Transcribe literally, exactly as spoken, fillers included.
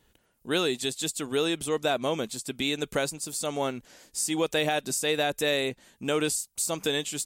Really, just, just to really absorb that moment, just to be in the presence of someone, see what they had to say that day, notice something interesting